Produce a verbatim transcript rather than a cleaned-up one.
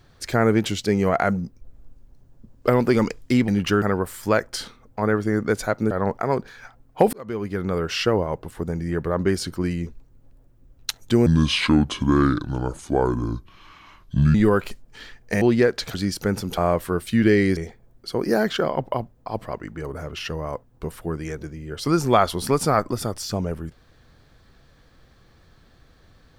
it's kind of interesting. You know, I'm, I don't think I'm able in New Jersey to kind of reflect on everything that's happened. I don't, I don't, hopefully I'll be able to get another show out before the end of the year, but I'm basically doing this show today, and then I fly to New York, and we'll yet because he spent some time for a few days. So yeah, actually, I'll, I'll I'll probably be able to have a show out before the end of the year. So this is the last one. So let's not let's not sum everything.